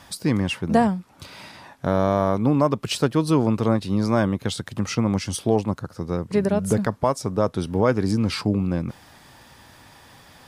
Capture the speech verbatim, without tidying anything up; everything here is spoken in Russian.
Ты имеешь в виду? Да. А, ну, надо почитать отзывы в интернете. Не знаю, мне кажется, к этим шинам очень сложно как-то да, докопаться. Да, то есть бывает резина шумная.